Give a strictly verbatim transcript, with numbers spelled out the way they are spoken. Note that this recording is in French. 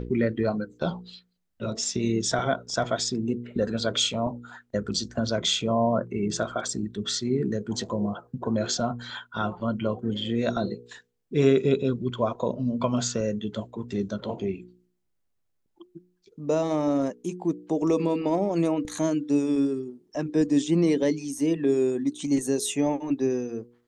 pour les deux en même temps. Donc, c'est, ça, ça facilite les transactions, les petites transactions et ça facilite aussi les petits commerçants à vendre leurs produits en ligne. Et, et, et pour toi, comment c'est de ton côté, dans ton pays? Ben, écoute, pour le moment, on est en train de un peu de généraliser le, l'utilisation de,